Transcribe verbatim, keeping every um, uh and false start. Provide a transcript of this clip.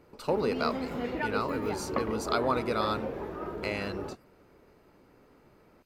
totally about me. You know, it was, it was, I want to get on and